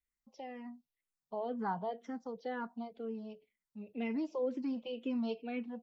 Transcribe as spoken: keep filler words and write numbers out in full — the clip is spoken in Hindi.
अच्छा है। बहुत ज्यादा अच्छा सोचा है आपने तो ये। म- मैं भी सोच रही थी कि मेक माई ट्रिप